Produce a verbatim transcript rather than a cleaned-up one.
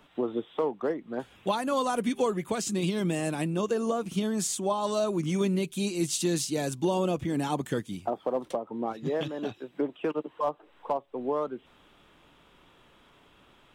was just so great, man. Well, I know a lot of people are requesting to hear, man. I know they love hearing Swalla with you and Nikki. It's just, yeah, it's blowing up here in Albuquerque. That's what I'm talking about. Yeah, man, it's, it's been killing across, across the world. It's